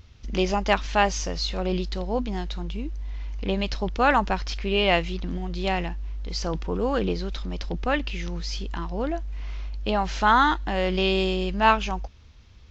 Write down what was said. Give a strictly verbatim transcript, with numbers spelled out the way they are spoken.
les interfaces sur les littoraux, bien entendu, les métropoles, en particulier la ville mondiale de Sao Paulo et les autres métropoles qui jouent aussi un rôle, et enfin euh, les marges en